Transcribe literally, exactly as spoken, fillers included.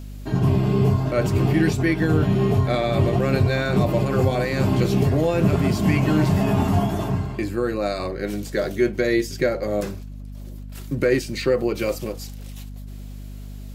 Uh, it's a computer speaker. Um, I'm running that off a one hundred watt amp. Just one of these speakers is very loud, and it's got good bass. It's got um, bass and treble adjustments.